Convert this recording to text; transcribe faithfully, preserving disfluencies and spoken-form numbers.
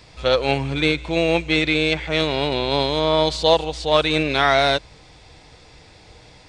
فأهلكوا بريح صرصر عاتية